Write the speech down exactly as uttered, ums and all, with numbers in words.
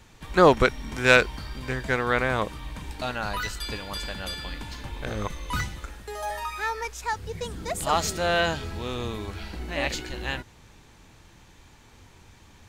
No, but that they're gonna run out. Oh no, I just didn't want to spend another point. Oh. How much help you think this will be? Pasta, woo. I actually can. Um,